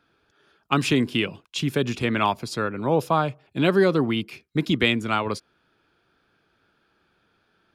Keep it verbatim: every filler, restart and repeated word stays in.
I'm Shane Keel, Chief Edutainment Officer at Enrollify, and every other week, Mickey Baines and I will discuss